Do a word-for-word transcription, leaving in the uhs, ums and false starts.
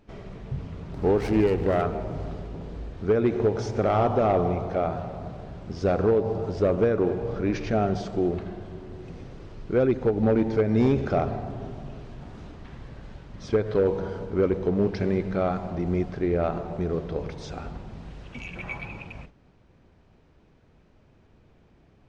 Božijega, velikog stradalnika za rod, za veru hrišćansku, velikog molitvenika, svetog velikomučenika Dimitrija Mirotvorca.